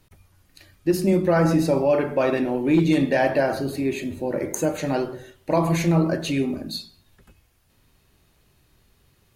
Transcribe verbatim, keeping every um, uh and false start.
This new prize is awarded by the Norwegian Data Association for exceptional professional achievements.